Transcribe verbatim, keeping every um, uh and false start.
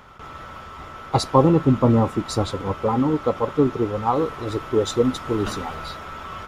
Es poden acompanyar o fixar sobre el plànol que porti el tribunal les actuacions policials.